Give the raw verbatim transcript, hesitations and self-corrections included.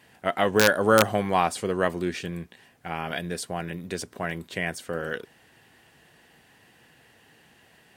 a, a rare a rare home loss for the Revolution, um, and this one, and disappointing chance for